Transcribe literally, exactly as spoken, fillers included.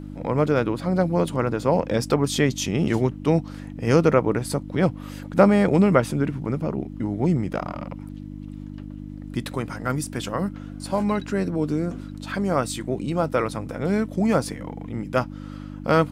얼마 전에도 상장 보너스 관련돼서 에스 더블유 씨 에이치 요것도 에어드랍을 했었고요. 그 다음에 오늘 말씀드릴 부분은 바로 요거입니다. 비트코인 반감기 스페셜 선물 트레이드 보드 참여하시고 이만 달러 상당을 공유하세요 입니다. 아,